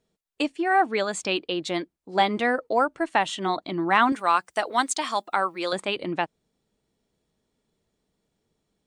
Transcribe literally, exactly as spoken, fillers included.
If you're a real estate agent, lender, or professional in Round Rock that wants to help our real estate investors